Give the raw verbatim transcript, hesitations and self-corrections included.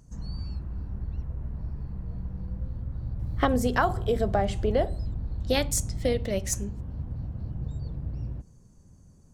Haben Sie auch Ihre Beispiele? Jetzt Philplexen.